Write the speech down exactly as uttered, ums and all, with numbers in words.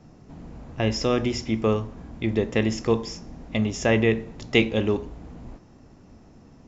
I saw these people with the telescopes and decided to take a look